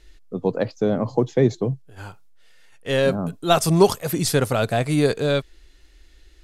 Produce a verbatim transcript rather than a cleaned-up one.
dat wordt echt uh, een groot feest, hoor. Ja. Uh, ja. Laten we nog even iets verder vooruit kijken. Je, uh,